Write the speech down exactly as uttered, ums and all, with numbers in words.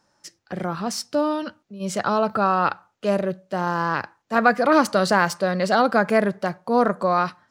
rahastoon, niin se alkaa kerryttää, tai vaikka rahastoon säästöön, ja se alkaa kerryttää korkoa